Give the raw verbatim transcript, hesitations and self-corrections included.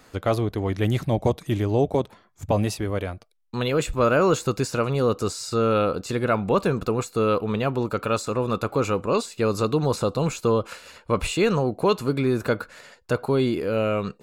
заказывают его, и для них ноу-код или лоу-код вполне себе вариант. Мне очень понравилось, что ты сравнил это с Telegram-ботами, потому что у меня был как раз ровно такой же вопрос. Я вот задумался о том, что вообще ноу-код выглядит как такой э,